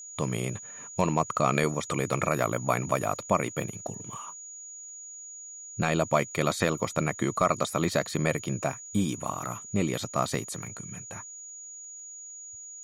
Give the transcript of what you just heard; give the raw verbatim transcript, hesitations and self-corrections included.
loputtomiin, on matkaa Neuvostoliiton rajalle vain vajaat pari peninkulmaa. Näillä paikkeilla selkosta näkyy kartasta lisäksi merkintä Iivaara neljäsataaseitsemänkymmentä.